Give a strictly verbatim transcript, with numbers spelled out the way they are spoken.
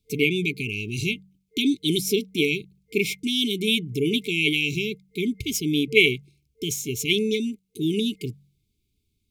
त्र्यम्बकरावः तम् अनुसृत्य कृष्णानदीद्रोणिकायाः कण्ठसमीपे तस्य सैन्यं कोणीकृत्